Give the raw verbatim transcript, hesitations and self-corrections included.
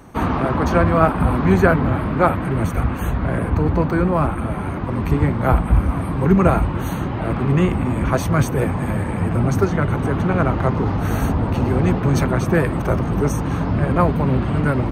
こちらにはミュージアムがありました。東東というのはこの起源が森村組に発しまして、いろんな人たちが活躍しながら各企業に分社化してきたところです。なおこの現在の